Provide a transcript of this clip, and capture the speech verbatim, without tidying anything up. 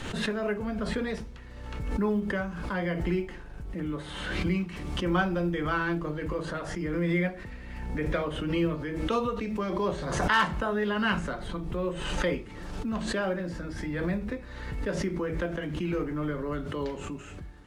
Entonces, la recomendación es nunca haga clic en los links que mandan de bancos, de cosas así. A mí me llegan de Estados Unidos, de todo tipo de cosas, hasta de la NASA, son todos fake. No se abren sencillamente y así puede estar tranquilo de que no le roben todos sus